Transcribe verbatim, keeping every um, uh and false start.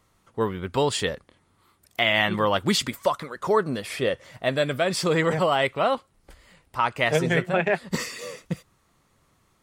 where we would bullshit. And we're like, we should be fucking recording this shit. And then eventually we're like, well, podcasting's a thing.